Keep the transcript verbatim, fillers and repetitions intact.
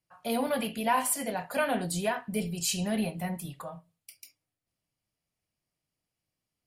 È uno dei pilastri della cronologia del Vicino Oriente Antico.